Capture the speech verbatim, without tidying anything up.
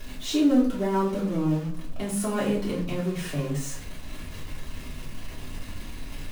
She looked round the room and saw it in every face.